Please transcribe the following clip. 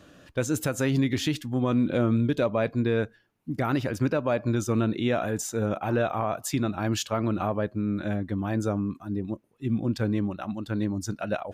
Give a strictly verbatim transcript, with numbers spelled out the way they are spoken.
Das ist tatsächlich eine Geschichte, wo man ähm, Mitarbeitende gar nicht als Mitarbeitende, sondern eher als äh, alle äh, ziehen an einem Strang und arbeiten äh, gemeinsam an dem im Unternehmen und am Unternehmen und sind alle auch